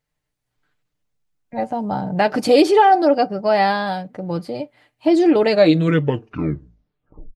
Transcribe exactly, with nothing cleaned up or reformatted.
그래서 막, 나 그 제일 싫어하는 노래가 그거야. 그 뭐지? 해줄 노래가 이 노래밖에 없어.